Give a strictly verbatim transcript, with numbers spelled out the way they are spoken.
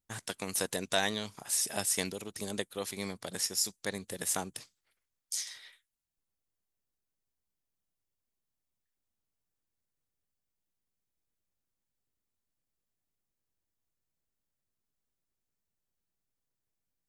hasta con setenta años haci- haciendo rutinas de CrossFit y me pareció súper interesante.